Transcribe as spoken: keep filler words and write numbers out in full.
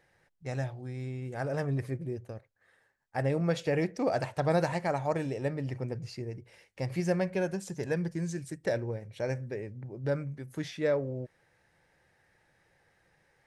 يا لهوي على القلم اللي في جليتر. انا يوم ما اشتريته أنا- طب انا ضحك على حوار الاقلام اللي كنا بنشتريها دي. كان في زمان كده دسة اقلام بتنزل ست الوان، مش عارف ب- ب- بامبي فوشيا